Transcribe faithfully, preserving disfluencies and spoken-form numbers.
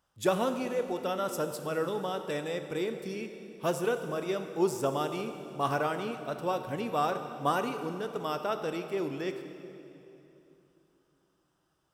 જહાંગીરે પોતાના સંસ્મરણોમાં તેને પ્રેમથી 'હઝરત મરિયમ ઉઝ ઝમાની', 'મહારાણી' અથવા ઘણીવાર 'મારી ઉન્નત માતા' તરીકે ઉલ્લેખ